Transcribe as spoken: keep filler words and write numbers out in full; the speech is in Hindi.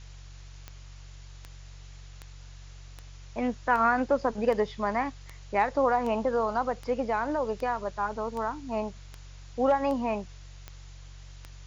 इंसान तो सभी का दुश्मन है। यार थोड़ा हिंट दो ना, बच्चे की जान लोगे क्या? बता दो थोड़ा हिंट। पूरा नहीं, हिंट।